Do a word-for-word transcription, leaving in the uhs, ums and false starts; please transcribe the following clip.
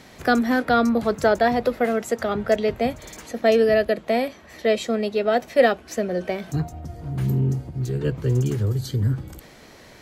कम है और काम बहुत ज़्यादा है, तो फटाफट से काम कर लेते हैं, सफाई वगैरह करते हैं, फ्रेश होने के बाद फिर आपसे मिलते हैं। जगह तंगी थोड़ी सी ना।